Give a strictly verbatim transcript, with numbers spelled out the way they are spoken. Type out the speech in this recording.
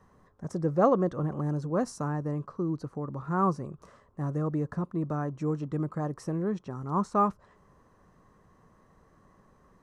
That's a development on Atlanta's west side that includes affordable housing. Now, they'll be accompanied by Georgia Democratic Senators Jon Ossoff